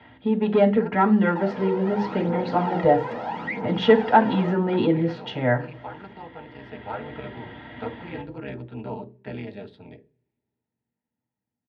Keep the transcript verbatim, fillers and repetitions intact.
He began to drum nervously with his fingers on the desk and shift uneasily in his chair. కార్మికులకు తప్పు ఎందుకు రేగుతుందో తెలియజేస్తుంది.